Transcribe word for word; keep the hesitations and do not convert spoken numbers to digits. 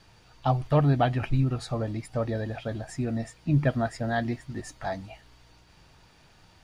Autor de varios libros sobre la historia de las relaciones internacionales de España.